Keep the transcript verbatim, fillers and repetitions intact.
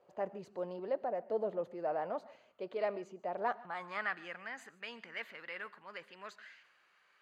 estar disponible para todos los ciudadanos que quieran visitarla mañana viernes veinte de febrero, como decimos,